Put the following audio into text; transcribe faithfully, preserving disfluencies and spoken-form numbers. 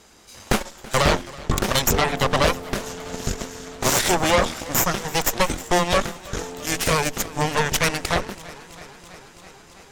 Hello, my name's Harry Double O. And here we are in front of Italy, Formula, U K World Training Camp.